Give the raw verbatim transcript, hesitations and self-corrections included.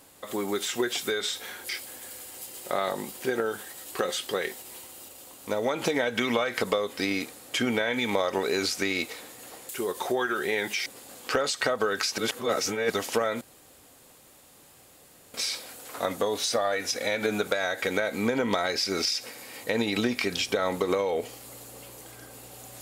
We would switch this um, thinner press plate. Now, one thing I do like about the two ninety model is the to a quarter inch press cover extension at the front, on both sides and in the back, and that minimizes any leakage down below.